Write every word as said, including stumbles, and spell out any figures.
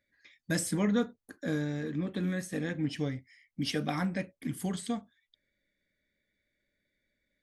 بس برضك آه، النقطه اللي انا لسه قايلها لك من شويه، مش هيبقى عندك الفرصه